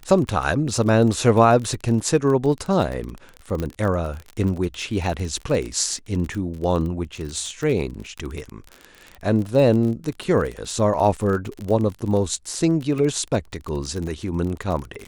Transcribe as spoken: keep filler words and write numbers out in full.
Sometimes a man survives a considerable time from an era in which he had his place into one which is strange to him, and then the curious are offered one of the most singular spectacles in the human comedy.